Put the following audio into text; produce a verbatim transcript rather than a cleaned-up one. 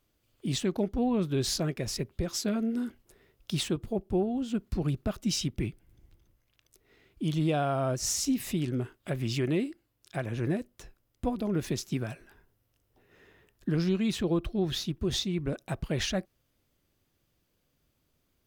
Il se compose de cinq à sept personnes qui se proposent pour y participer. Il y a six films à visionner à la Jeunette pendant le festival. Le jury se retrouve si possible après chaque